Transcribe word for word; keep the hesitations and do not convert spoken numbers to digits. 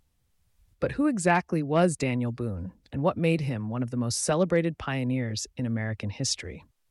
But who exactly was Daniel Boone, and what made him one of the most celebrated pioneers in American history?